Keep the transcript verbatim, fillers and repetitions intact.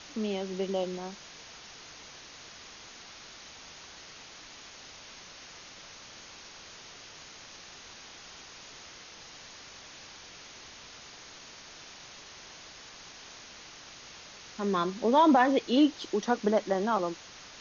mıyız birilerine? Tamam. O zaman bence ilk uçak biletlerini alalım.